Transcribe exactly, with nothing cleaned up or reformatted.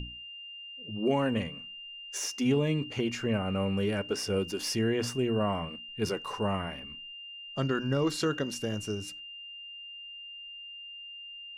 Warning. Stealing Patreon-only episodes of Seriously Wrong is a crime. Under no circumstances